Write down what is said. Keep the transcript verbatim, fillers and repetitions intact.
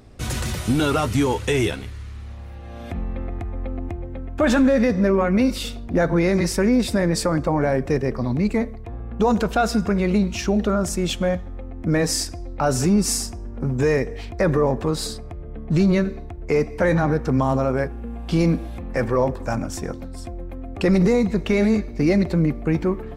në Radio Ejani. Përshëndetje të nderuar miq, ja ku jemi sërish në emisionin ton Realitete Ekonomike. Duam të flasim për një linjë shumë të rëndësishme mes Azisë dhe Evropës, linjën e trenave të madrave Kin Evropë dhe Anasjellës. Kemi ndenjë të kemi të jemi të mirëpritur